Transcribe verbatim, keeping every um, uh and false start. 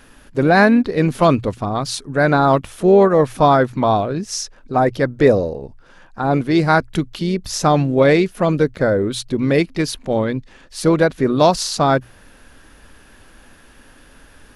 The land in front of us ran out four or five miles like a bill, and we had to keep some way from the coast to make this point so that we lost sight